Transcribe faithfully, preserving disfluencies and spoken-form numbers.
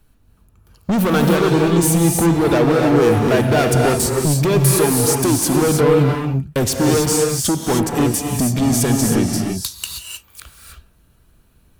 We for Nigeria don't really see cold weather well well like that, but we get some states where don't experience two point eight degrees centigrade.